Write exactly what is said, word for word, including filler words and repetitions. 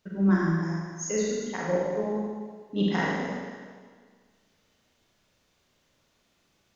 رو منبر سه سوت کباب رو میپزه